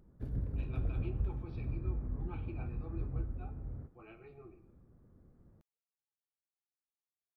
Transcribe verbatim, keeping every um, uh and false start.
El lanzamiento fue seguido por una gira de doble vuelta por el Reino Unido.